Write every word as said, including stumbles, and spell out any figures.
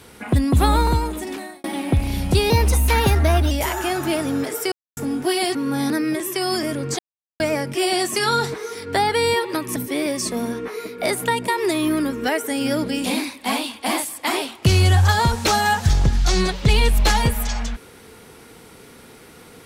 Been wrong tonight. Yeah, I'm just saying, baby, I can really miss you. I'm weird when I miss you, little ch way I kiss you. Baby, you know it's official. It's like I'm the universe and you'll be N A S A. Get up, world, on my knees first.